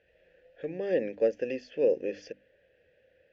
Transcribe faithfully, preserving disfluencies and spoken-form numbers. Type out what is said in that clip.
Her mind constantly swirled with